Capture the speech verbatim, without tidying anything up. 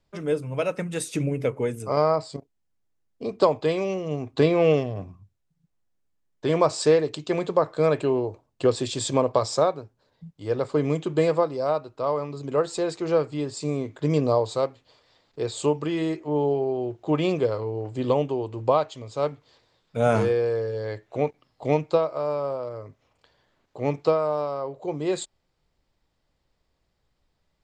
mesmo, não vai dar tempo de assistir muita coisa. Ah, sim. Então, tem um, tem um, tem uma série aqui que é muito bacana que eu, que eu assisti semana passada e ela foi muito bem avaliada, e tal. É uma das melhores séries que eu já vi, assim, criminal, sabe? É sobre o Coringa, o vilão do, do Batman, sabe? Ah, É, con- conta a, conta o começo